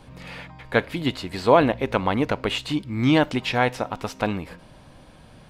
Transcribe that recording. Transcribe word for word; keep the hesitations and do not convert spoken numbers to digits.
Как видите, визуально эта монета почти не отличается от остальных.